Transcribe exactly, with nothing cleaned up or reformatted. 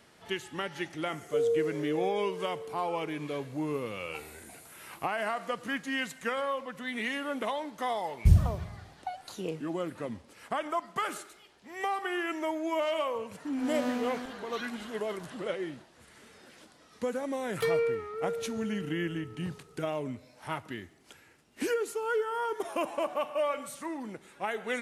This magic lamp has given me all the power in the world. I have the prettiest girl between here and Hong Kong. Oh, thank you. You're welcome. And the best mummy in the world. But am I happy? Actually, really deep down happy? Yes, I am. And soon I will